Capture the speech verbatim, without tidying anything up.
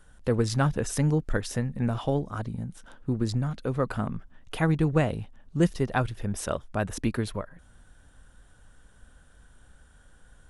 There was not a single person in the whole audience who was not overcome, carried away, lifted out of himself by the speaker's word.